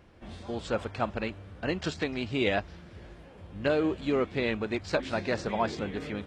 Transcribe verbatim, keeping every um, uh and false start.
also for company. And interestingly here, no European, with the exception, I guess, of Iceland, if you